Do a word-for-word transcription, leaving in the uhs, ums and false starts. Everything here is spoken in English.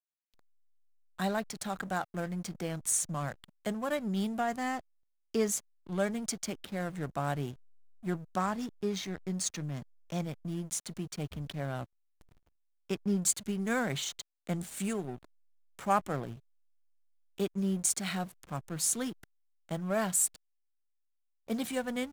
I like to talk about learning to dance smart. And what I mean by that is learning to take care of your body. Your body is your instrument, and it needs to be taken care of. It needs to be nourished and fueled properly. It needs to have proper sleep and rest. And if you have an